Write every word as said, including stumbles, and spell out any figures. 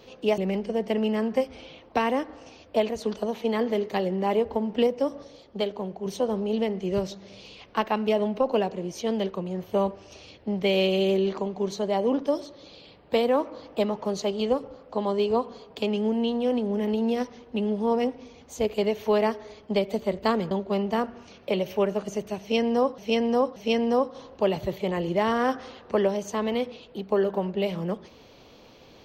y elementos determinantes para el resultado final del calendario completo del concurso dos mil veintidós. Ha cambiado un poco la previsión del comienzo del concurso de adultos, pero hemos conseguido, como digo, que ningún niño, ninguna niña, ningún joven se quede fuera de este certamen. Teniendo en cuenta el esfuerzo que se está haciendo, haciendo, haciendo por la excepcionalidad, por los exámenes y por lo complejo, ¿no?